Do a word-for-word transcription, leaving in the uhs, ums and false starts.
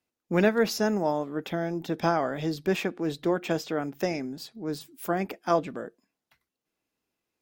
Whenever Cenwalh returned to power, his bishop was Dorchester-on-Thames was Frank Agilbert.